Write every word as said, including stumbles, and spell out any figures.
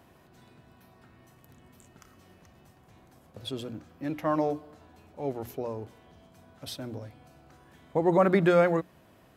This is an internal overflow assembly. What we're going to be doing, we're